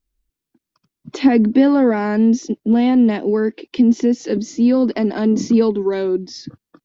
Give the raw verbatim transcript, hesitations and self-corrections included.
Tagbilaran's land network consists of sealed and unsealed roads.